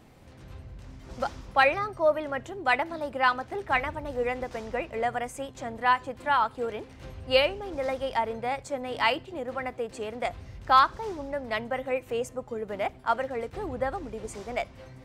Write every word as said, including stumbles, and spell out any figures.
பள்ளாங்கோவில் மற்றும் வடமலை கிராமத்தில் கணவனை இழந்த பெண்கள் இளவரசி, சந்திரா, சித்ரா ஆகியோரின் ஏழ்மை நிலையை அறிந்த சென்னை ஐடி நிறுவனத்தைச் சேர்ந்த காக்கை உண்ணும் நண்பர்கள் பேஸ்புக் குழுவினர் அவர்களுக்கு உதவ முடிவு செய்தனர்.